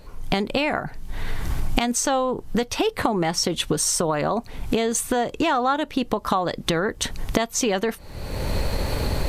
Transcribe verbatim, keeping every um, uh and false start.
and air. And so the take-home message with soil is that, yeah, a lot of people call it dirt. That's the other